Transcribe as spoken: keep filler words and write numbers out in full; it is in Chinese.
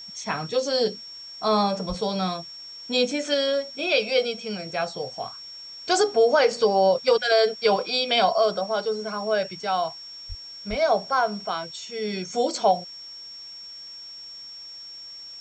强，就是嗯、呃怎么说呢？你其实你也愿意听人家说话，就是不会说有的人有一没有二的话，就是他会比较没有办法去服从。